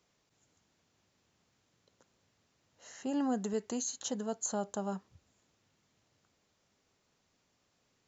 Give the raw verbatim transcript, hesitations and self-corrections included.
фильмы две тысячи двадцатого